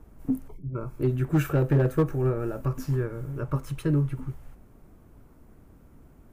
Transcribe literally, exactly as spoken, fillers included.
Voilà. Et du coup, je ferai appel à toi pour la, la partie, euh, la partie piano, du coup.